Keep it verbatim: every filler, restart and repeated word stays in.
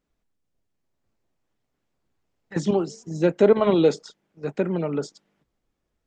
اسمه ذا تيرمينال ليست. ذا تيرمينال ليست.